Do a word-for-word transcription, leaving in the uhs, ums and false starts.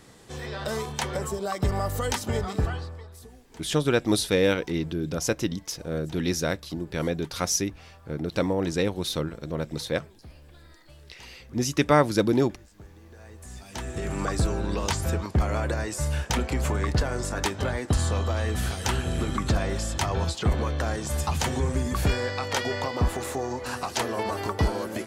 Sciences de l'atmosphère et de, d'un satellite euh, de l'E S A qui nous permet de tracer euh, notamment les aérosols dans l'atmosphère. N'hésitez pas à vous abonner au